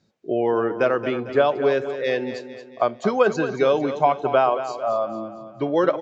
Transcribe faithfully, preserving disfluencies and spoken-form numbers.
or that are being dealt with. And um, two Wednesdays ago, we talked about um, the word